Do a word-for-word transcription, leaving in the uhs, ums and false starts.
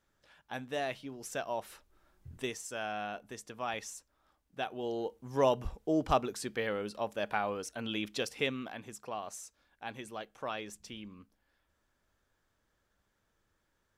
And there he will set off this uh, this device that will rob all public superheroes of their powers and leave just him and his class and his like prized team